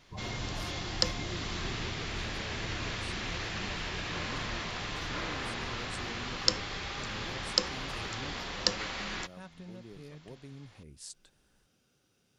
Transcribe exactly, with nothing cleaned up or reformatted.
Captain appeared to be in haste.